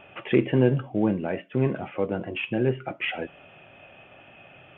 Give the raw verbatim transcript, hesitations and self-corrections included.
Die auftretenden hohen Leistungen erfordern ein schnelles Abschalten.